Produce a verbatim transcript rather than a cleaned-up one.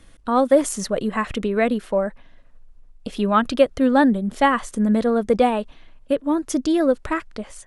All this is what you have to be ready for. If you want to get through London fast in the middle of the day, it wants a deal of practice.